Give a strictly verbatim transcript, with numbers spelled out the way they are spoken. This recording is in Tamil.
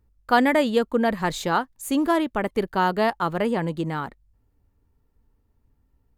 கன்னட இயக்குனர் ஹர்ஷா சிங்காரி படத்திற்காக அவரை அணுகினார்.